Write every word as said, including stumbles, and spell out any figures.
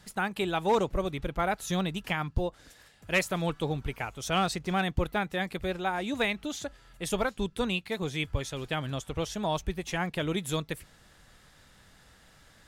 sta anche il lavoro proprio di preparazione di campo, resta molto complicato. Sarà una settimana importante anche per la Juventus e soprattutto, Nick, così poi salutiamo il nostro prossimo ospite, c'è anche all'orizzonte